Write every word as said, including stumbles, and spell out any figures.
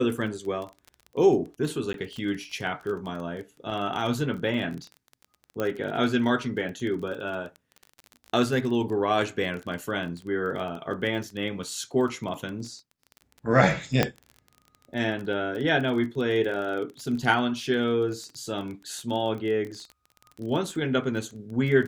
other friends as well. Oh, this was like a huge chapter of my life. Uh, I was in a band. Like, uh, I was in marching band too, but uh, I was like a little garage band with my friends. We were, uh, our band's name was Scorch Muffins. Right, yeah. And, uh, yeah, no, we played uh, some talent shows, some small gigs. Once we ended up in this weird